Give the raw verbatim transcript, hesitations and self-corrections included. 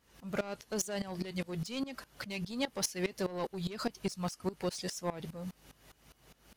Брат занял для него денег, княгиня посоветовала уехать из Москвы после свадьбы.